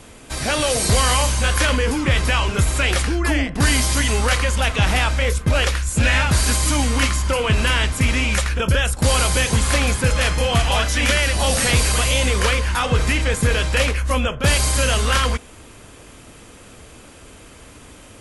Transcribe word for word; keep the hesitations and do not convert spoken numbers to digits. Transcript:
Hello world, now tell me who that doubting the Saints? Who that? Cool Breeze treating records like a half-inch plank. Snap, just two weeks throwing nine T Ds. The best quarterback we've seen since that boy Archie. Okay, but anyway, our defense hit a day from the back to the line. We